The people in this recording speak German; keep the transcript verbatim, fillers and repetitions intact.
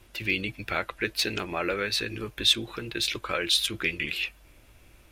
Die wenigen Parkplätze normalerweise nur Besuchern des Lokals zugänglich.